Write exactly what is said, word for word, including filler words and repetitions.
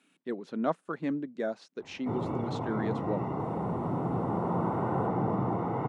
It was enough for him to guess that she was the mysterious woman.